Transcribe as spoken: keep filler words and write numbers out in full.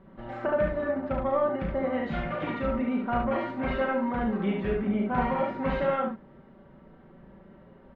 سرگرم تو حال عشق بی جو بی حواس میشم من، بی جو بی حواس میشم.